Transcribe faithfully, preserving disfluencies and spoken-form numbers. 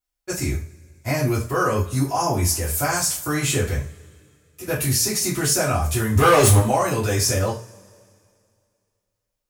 with you. And with Burrow, you always get fast, free shipping. Get up to sixty percent off during Burrow's Memorial Day sale